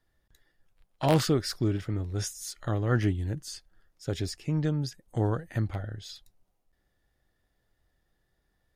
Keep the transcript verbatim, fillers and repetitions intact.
Also excluded from the lists are larger units, such as kingdoms or empires.